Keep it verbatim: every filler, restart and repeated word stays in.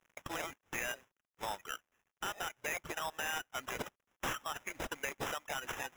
clean in longer. I'm not banking on that. I'm just trying to make some kind of sense